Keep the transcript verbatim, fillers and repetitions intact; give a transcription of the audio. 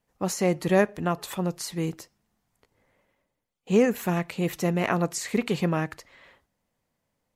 was hij druipnat van het zweet. Heel vaak heeft hij mij aan het schrikken gemaakt,